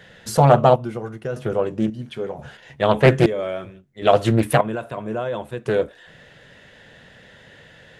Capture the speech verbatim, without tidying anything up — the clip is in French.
Sans la barbe de George Lucas, tu vois, genre les débiles, tu vois, genre. Et en fait, et, euh, il leur dit, mais fermez-la, fermez-la. Et en fait, euh,